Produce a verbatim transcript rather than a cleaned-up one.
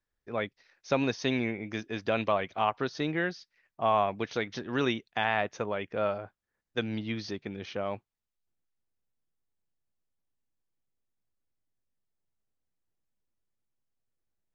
like some of the singing is, is done by like opera singers, uh, which like j really add to like uh the music in the show.